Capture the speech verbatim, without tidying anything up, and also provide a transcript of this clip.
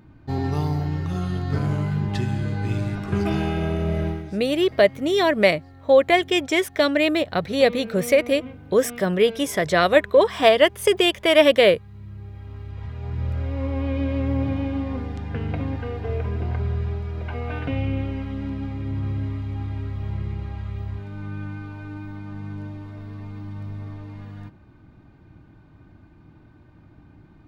मेरी पत्नी और मैं होटल के जिस कमरे में अभी अभी घुसे थे, उस कमरे की सजावट को हैरत से देखते रह गए।